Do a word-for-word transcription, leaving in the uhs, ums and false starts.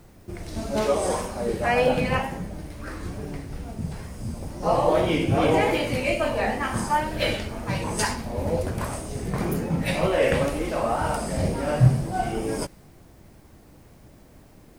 係啦。好，可以。跟住自己個樣啦，身形係啦。好。好嚟，我呢度啊。